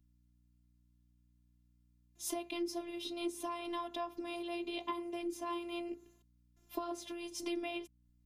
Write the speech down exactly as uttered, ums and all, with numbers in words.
Second solution is sign out of mail I D and then sign in. First reach the mail